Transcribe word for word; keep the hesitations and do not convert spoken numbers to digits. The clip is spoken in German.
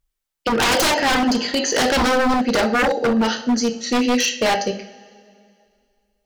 Im Alter kamen die Kriegserinnerungen wieder hoch und machten sie psychisch fertig.